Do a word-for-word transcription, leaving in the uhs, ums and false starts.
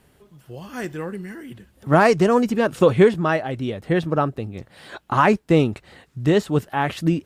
Why? They're already married. Right? They don't need to be on. So here's my idea. Here's what I'm thinking. I think this was actually